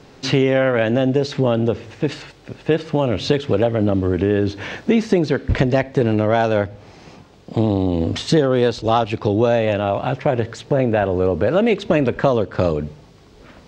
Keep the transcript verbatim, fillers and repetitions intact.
here, and then this one, the fifth, fifth one or sixth, whatever number it is. These things are connected in a rather mm, serious, logical way, and I'll, I'll try to explain that a little bit. Let me explain the color code.